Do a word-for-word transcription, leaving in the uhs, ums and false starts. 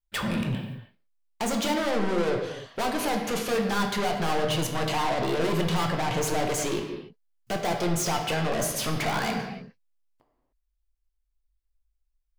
Twain. As a general rule, Lagerfeld preferred not to acknowledge his mortality or even talk about his legacy, but that didn't stop journalists from trying.